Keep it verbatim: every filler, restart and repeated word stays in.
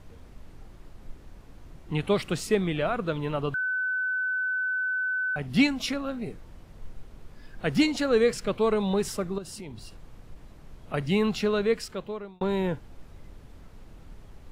Не то, что семь миллиардов не надо. Один человек. Один человек, с которым мы согласимся. Один человек, с которым мы